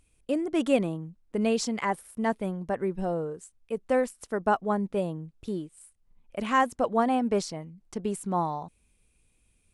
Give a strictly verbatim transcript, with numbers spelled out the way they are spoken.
In the beginning, the nation asks nothing but repose. It thirsts for but one thing, peace. It has but one ambition, to be small.